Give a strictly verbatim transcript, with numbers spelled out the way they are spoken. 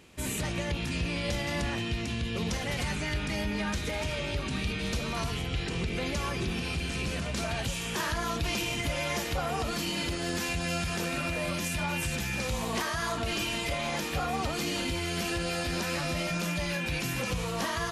Second gear, when it hasn't been your day, week, your month, even your year, but I'll be there for you. When the road starts to fall, I'll be there for you. Like I've been there before.